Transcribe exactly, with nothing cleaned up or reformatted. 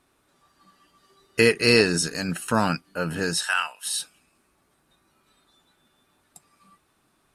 It is in front of his house.